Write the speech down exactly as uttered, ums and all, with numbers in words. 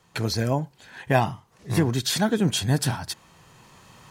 여보세요? 야, 이제 응. 우리 친하게 좀 지내자.